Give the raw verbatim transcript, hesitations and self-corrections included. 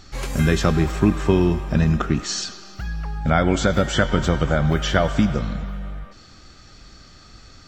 and they shall be fruitful and increase. And I will set up shepherds over them, which shall feed them.